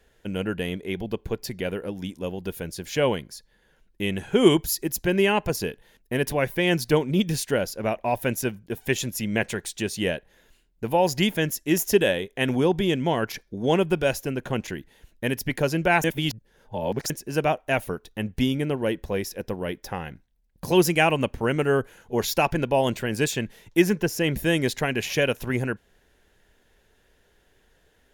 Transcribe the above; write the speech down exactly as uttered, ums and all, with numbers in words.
Notre Dame able to put together elite-level defensive showings. In hoops, it's been the opposite, and it's why fans don't need to stress about offensive efficiency metrics just yet. The Vols' defense is today, and will be in March, one of the best in the country, and it's because in basketball, is about effort and being in the right place at the right time. Closing out on the perimeter or stopping the ball in transition isn't the same thing as trying to shed a three hundred